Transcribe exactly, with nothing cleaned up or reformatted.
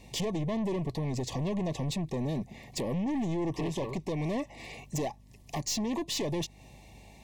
기업 임원들은 보통 이제 저녁이나 점심 때는 이제 업무 이유로 부를 그렇죠. 수 없기 때문에 이제 아침 일곱 시, 여덟 시